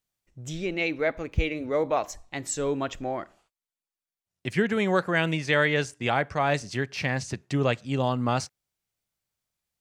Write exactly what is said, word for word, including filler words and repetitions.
D N A replicating robots, and so much more. If you're doing work around these areas, the iPrize is your chance to do like Elon Musk